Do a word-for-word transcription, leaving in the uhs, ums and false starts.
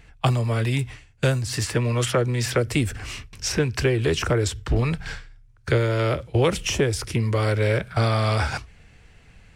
anomalii în sistemul nostru administrativ. Sunt trei legi care spun că orice schimbare a